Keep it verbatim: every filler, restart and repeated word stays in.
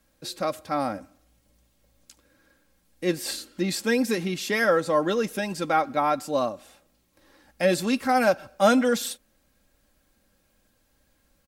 this tough time. It's these things that he shares are really things about God's love. And as we kind of understand